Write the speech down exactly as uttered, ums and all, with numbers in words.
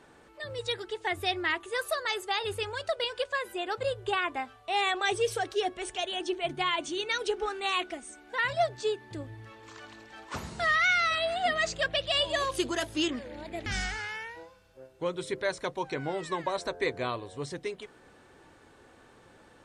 Não me diga o que fazer, Max. Eu sou mais velha e sei muito bem o que fazer. Obrigada. É, mas isso aqui é pescaria de verdade e não de bonecas. Vale o dito. Ai, eu acho que eu peguei um. Segura firme. Quando se pesca pokémons, não basta pegá-los. Você tem que...